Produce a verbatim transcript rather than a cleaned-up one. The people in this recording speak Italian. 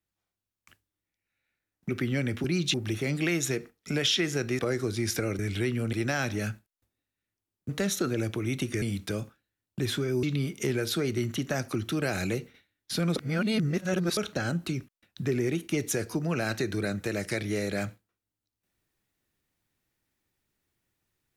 L'opinione pubblica inglese, l'ascesa di poi così straordinaria del Regno ordinaria. Il contesto della politica unito, le sue origini e la sua identità culturale sono importanti delle ricchezze accumulate durante la carriera.